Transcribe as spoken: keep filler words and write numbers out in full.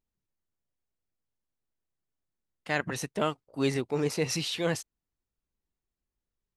Cara, pra você ter uma coisa, eu comecei a assistir umas